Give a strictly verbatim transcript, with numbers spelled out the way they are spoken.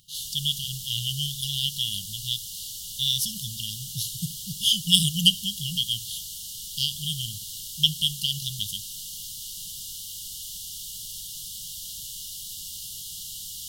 จะมีการเอ่อรีวิวออนไลน์ก่อนนะครับเอ่อซึ่งผมถามเราเห็นวันนี้ปุ๊บผมบอกอ่ะอ่ะรีวิวมันเป็นการทำแบบ